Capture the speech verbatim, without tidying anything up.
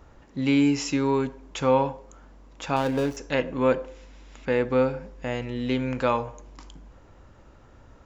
Lee Siew Choh Charles Edward Faber and Lin Gao